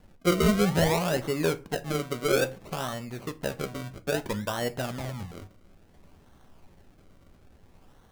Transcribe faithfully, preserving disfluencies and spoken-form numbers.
The reason why is it looks at me the worst kind as if ever been spoken by a dumb animal.